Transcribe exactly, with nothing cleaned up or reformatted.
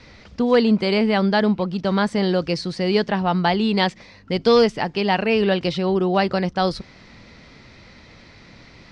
tuvo el interés de ahondar un poquito más en lo que sucedió tras bambalinas, de todo aquel arreglo al que llegó Uruguay con Estados Unidos.